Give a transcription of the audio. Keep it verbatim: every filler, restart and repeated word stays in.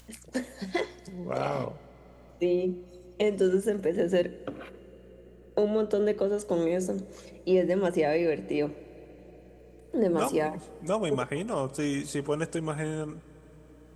Wow. Sí, entonces empecé a hacer un montón de cosas con eso y es demasiado divertido, No, demasiado. no me imagino. Si, si pones tu imagen